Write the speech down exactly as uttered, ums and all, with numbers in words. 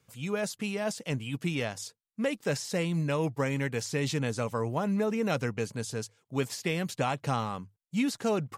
U S P S and U P S. Make the same no-brainer decision as over one million other businesses with Stamps dot com. Use code